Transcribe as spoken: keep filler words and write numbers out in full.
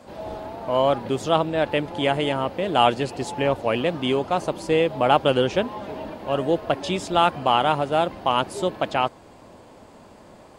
और दूसरा हमने अटेम्प्ट किया है यहाँ पे largest display of oil lamp, दियो का सबसे बड़ा प्रदर्शन, और वो पच्चीस लाख बारह हज़ार पाँच सौ पचास